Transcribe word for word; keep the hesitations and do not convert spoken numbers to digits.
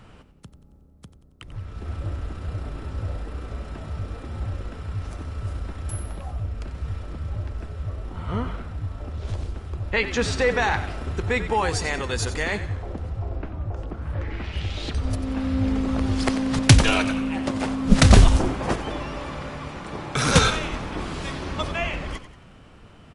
Huh? Hey, just stay back. The big boys handle this, okay?